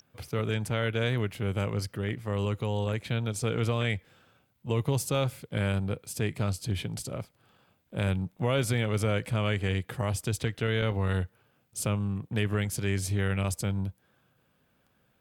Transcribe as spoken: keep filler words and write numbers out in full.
throughout the entire day, which I thought was great for a local election. It's, it was only local stuff and state constitution stuff. And what I was doing, it was a kind of like a cross district area where some neighboring cities here in Austin